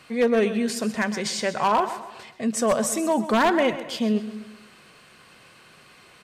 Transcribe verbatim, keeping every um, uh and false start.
regular use, sometimes they shed off. And so a single garment can